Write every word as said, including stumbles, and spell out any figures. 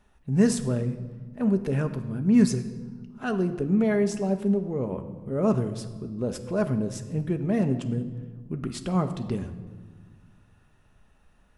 In this way, and with the help of my music, I lead the merriest life in the world, where others, with less cleverness and good management, would be starved to death.